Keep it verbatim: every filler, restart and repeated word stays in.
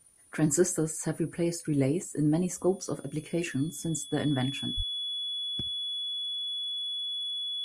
Transistors have replaced relays in many scopes of application since their invention.